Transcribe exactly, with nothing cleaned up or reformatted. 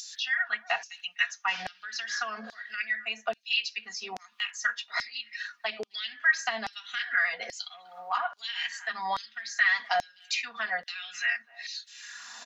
Sure, like that's, I think that's why numbers are so important on your Facebook page, because you want that search party. Like one percent of one hundred is a lot less than one percent of two hundred thousand.